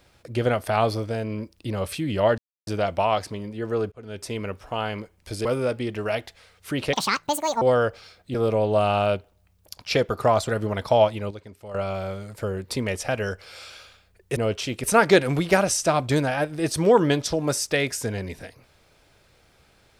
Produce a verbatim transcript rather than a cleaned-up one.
giving up fouls within, you know, a few yards of that box. I mean, you're really putting the team in a prime position, whether that be a direct free kick shot, basically, or your little uh, chip or cross, whatever you want to call it, you know, looking for uh, for teammates' header. You know, a cheek. It's not good, and we got to stop doing that. It's more mental mistakes than anything.